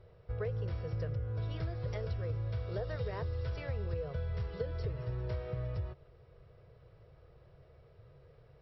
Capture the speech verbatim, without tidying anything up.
braking system, keyless entry, leather-wrapped steering wheel, Bluetooth.